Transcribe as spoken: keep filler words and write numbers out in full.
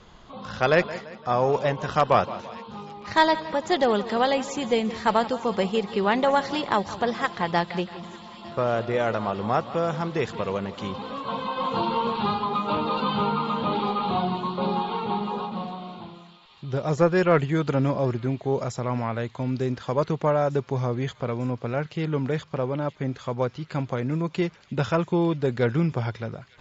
خلک او انتخابات. خلک په څه ډول کولی سي د انتخاباتو په بهیر کې ونډه واخلي او خپل حق ادا کړي؟ په دې اړه معلومات په همدې خپرونه کې. د ازادي راډیو درنو اوریدونکو السلام علیکم. د انتخاباتو په اړه د پوهاوي خپرونو په لړ کې لومړی خپرونه په انتخاباتي کمپاینونو کې د خلکو د ګډون په هکله ده.